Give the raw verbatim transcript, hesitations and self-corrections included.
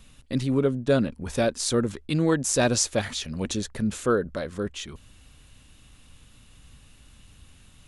and he would have done it with that sort of inward satisfaction which is conferred by virtue.